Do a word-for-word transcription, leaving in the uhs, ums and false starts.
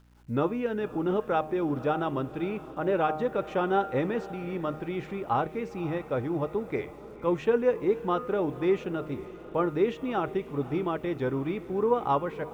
નવી અને પુનઃપ્રાપ્ય ઉર્જાના મંત્રી અને રાજ્યકક્ષાના એમએસડીઈ મંત્રી શ્રી આર કે સિંહે કહ્યું હતું કે કૌશલ્ય એકમાત્ર ઉદ્દેશ નથી, પણ દેશની આર્થિક વૃદ્ધિ માટે જરૂરી પૂર્વ આવશ્યકતા